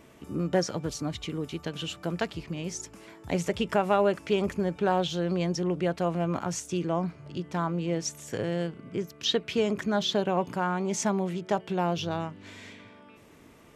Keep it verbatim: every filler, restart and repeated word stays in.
bez obecności ludzi, także szukam takich miejsc. A jest taki kawałek piękny plaży między Lubiatowem a Stilo i tam jest, jest przepiękna, szeroka, niesamowita plaża.